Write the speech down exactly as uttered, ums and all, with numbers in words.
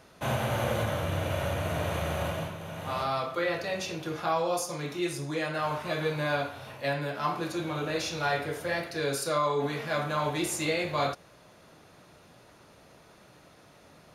Uh, pay attention to how awesome it is. We are now having uh, an amplitude modulation like effect, uh, so we have no V C A, but